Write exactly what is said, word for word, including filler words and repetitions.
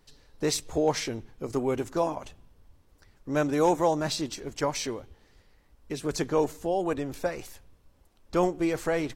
this portion of the Word of God. Remember, the overall message of Joshua is we're to go forward in faith. Don't be afraid.